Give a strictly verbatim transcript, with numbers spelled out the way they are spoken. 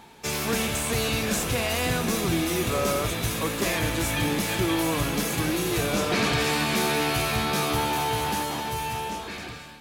Freak scenes can't believe us, or can it just be cool and free us?